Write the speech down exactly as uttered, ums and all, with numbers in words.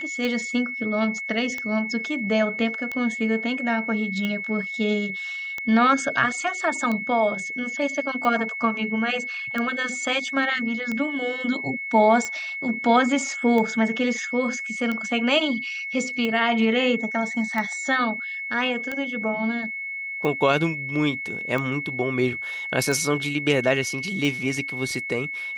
que seja cinco quilômetros, três quilômetros, o que der, o tempo que eu consigo, eu tenho que dar uma corridinha, porque, nossa, a sensação pós, não sei se você concorda comigo, mas é uma das sete maravilhas do mundo, o pós, o pós-esforço, mas aquele esforço que você não consegue nem respirar direito, aquela sensação, ai, é tudo de bom, né? Concordo muito, é muito bom mesmo. É uma sensação de liberdade, assim, de leveza que você tem.